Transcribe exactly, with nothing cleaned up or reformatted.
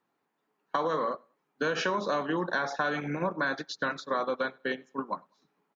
However, their shows are viewed as having more magic stunts rather than painful ones.